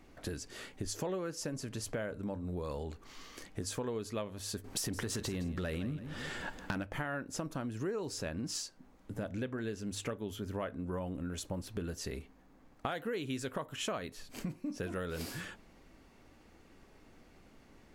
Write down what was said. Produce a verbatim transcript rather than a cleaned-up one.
His followers' sense of despair at the modern world, his followers' love of simplicity and blame, an apparent, sometimes real sense that liberalism struggles with right and wrong and responsibility. I agree, he's a crock of shite, says Roland.